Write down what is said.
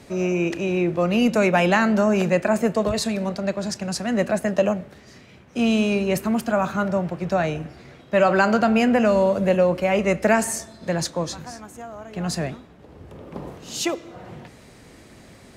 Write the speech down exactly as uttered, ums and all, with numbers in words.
y, y bonito y bailando, y detrás de todo eso hay un montón de cosas que no se ven, detrás del telón. Y estamos trabajando un poquito ahí, pero hablando también de lo, de lo que hay detrás de las cosas, que no se ven. ¡Shoo!